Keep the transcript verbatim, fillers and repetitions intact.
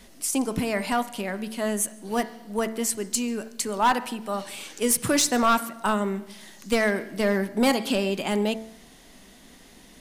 single-payer health care, because what, what this would do to a lot of people is push them off um, their, their Medicaid and make